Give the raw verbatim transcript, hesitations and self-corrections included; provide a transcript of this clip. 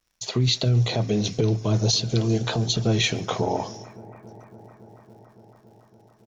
Three stone cabins built by the Civilian Conservation Corps.